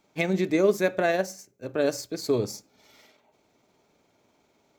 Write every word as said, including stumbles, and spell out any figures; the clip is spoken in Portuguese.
O reino de Deus é para essas, é para essas pessoas.